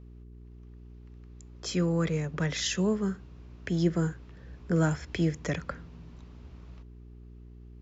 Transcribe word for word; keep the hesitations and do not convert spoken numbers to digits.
теория большого пива главпивторг